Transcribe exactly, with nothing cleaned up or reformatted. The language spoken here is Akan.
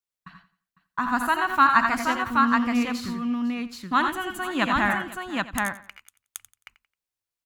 Afasana fa akahye fa akahye pru no n'echi. Wɔntenten yɛ pɛr.